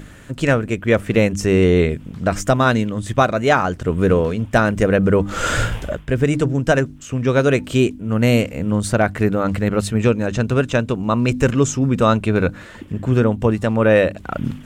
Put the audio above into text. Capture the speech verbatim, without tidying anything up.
Macchina, perché qui a Firenze da stamani non si parla di altro, ovvero in tanti avrebbero preferito puntare su un giocatore che non è, non sarà credo anche nei prossimi giorni al cento per cento, ma metterlo subito anche per incutere un po' di timore